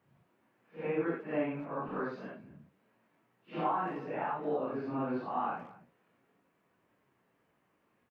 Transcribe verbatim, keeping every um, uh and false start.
Favorite thing or person? John is the apple of his mother's eye.